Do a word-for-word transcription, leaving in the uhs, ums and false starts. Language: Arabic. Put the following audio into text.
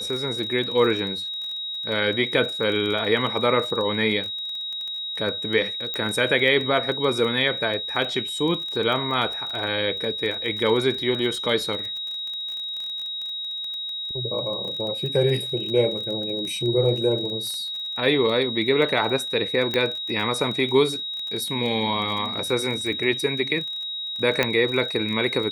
Assassin's Creed Origins. آه، دي كانت في ال- ايام الحضاره الفرعونيه. كانت بيح... كان ساعتها جايب بقى الحقبه الزمنيه بتاعت حتشبسوت لما اتح- آه، كانت اتجوزت يوليوس قيصر. ده ده في تاريخ في اللعبة كمان، يعني مش مجرد لعبة بس. ايوه ايوه، بيجيب لك احداث تاريخيه بجد. يعني مثلا في جزء اسمه اساسنز كريد سينديكيت، ده كان جايب لك الملكه